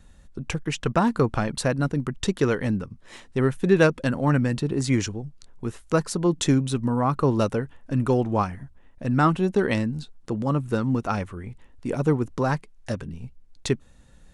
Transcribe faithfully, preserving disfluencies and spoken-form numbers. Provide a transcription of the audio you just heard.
The Turkish tobacco pipes had nothing particular in them. They were fitted up and ornamented as usual, with flexible tubes of Morocco leather and gold wire, and mounted at their ends, the one of them with ivory, the other with black ebony, tipped